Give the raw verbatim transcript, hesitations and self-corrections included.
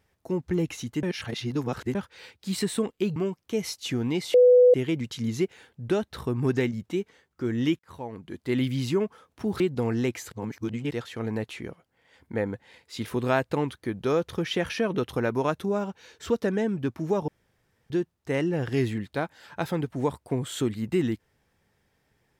complexité de Schreiber qui se sont également questionnés sur l'intérêt d'utiliser d'autres modalités que l'écran de télévision pour aller dans l'extrême du sur la nature. Même s'il faudra attendre que d'autres chercheurs, d'autres laboratoires soient à même de pouvoir de tels résultats afin de pouvoir consolider les